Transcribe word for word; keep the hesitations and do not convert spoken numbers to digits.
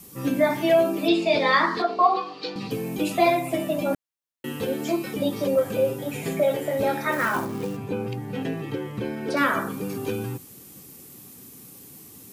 Desafio Triceratopo. Espero que vocês tenham gostado. Clique em gostei e se inscreva no meu canal. Tchau!